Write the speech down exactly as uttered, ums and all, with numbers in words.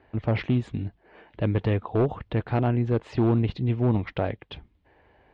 und verschließen, damit der Geruch der Kanalisation nicht in die Wohnung steigt.